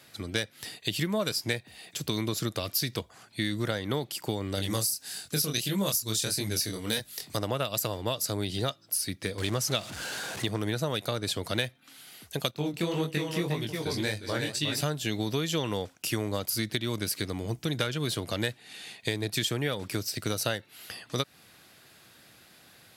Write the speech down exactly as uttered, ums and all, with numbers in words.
ので、昼間はですね、ちょっと運動すると暑いというぐらいの気候になります。ですので昼間は過ごしやすいんですけどもね、まだまだ朝晩は寒い日が続いておりますが、日本の皆さんはいかがでしょうかね。なんか東京の天気予報を見るとですね、毎日さんじゅうごど以上の気温が続いているようですけども、本当に大丈夫でしょうかね。えー、熱中症にはお気をつけください。